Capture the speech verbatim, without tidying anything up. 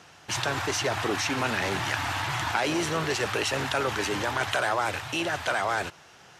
instantes se aproximan a ella. Ahí es donde se presenta lo que se llama trabar, ir a trabar.